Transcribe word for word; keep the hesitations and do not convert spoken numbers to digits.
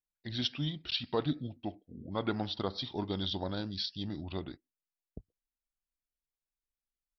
Existují případy útoků na demonstracích organizované místními úřady.